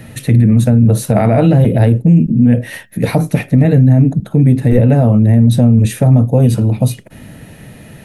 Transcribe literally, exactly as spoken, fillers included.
مش تكذب مثلا، بس على الاقل هي... هيكون م- في- حاطط احتمال انها ممكن تكون بيتهيأ لها، او ان هي مثلا مش فاهمه كويس اللي حصل.